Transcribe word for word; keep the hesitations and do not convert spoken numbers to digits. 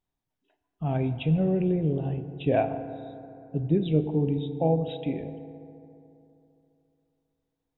I generally like jazz, but this record is austere.